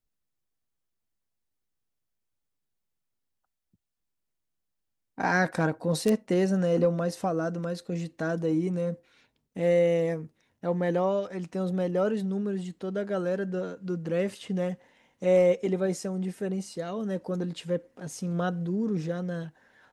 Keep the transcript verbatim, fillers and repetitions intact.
Ah, cara, com certeza, né? Ele é o mais falado, mais cogitado aí, né? É, é o melhor, ele tem os melhores números de toda a galera do, do draft, né? É, ele vai ser um diferencial, né? Quando ele tiver assim maduro já na,